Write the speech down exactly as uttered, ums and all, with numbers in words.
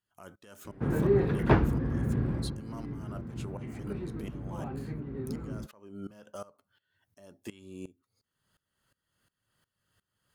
are definitely fucking different from black females. In my mind, I picture white females being like, you guys probably met up at the